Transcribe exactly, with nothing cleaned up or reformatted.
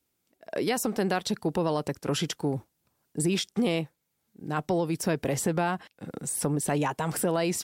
Ja som ten darček kupovala tak trošičku zištne, na polovicu aj pre seba. Som sa ja tam chcela ísť